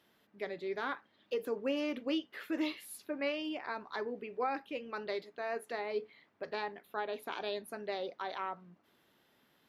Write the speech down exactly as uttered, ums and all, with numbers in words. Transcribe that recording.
gonna do that. It's a weird week for this for me. Um, I will be working Monday to Thursday, but then Friday, Saturday and Sunday I am